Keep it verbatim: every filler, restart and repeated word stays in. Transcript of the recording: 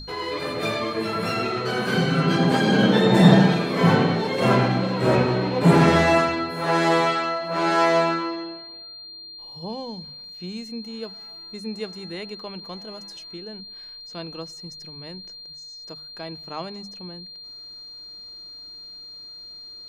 Oh, wie sind die auf, wie sind die auf die Idee gekommen, Kontrabass zu spielen? So ein großes Instrument, das ist doch kein Fraueninstrument.